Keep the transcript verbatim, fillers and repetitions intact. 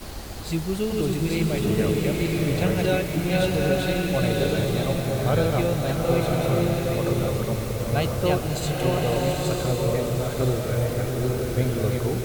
जिगुजौ द'जिब्रै मायथाइयाव बिथांजोआ इंराज सोदोमस्रि गनायजानायाव भारतीय नाट्य संस्थान मडर्न नाट्य इंस्टीट्यूट ऑफ बेंगलुरु